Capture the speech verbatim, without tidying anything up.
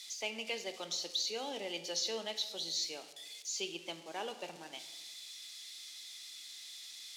Tècniques de concepció i realització d'una exposició, sigui temporal o permanent.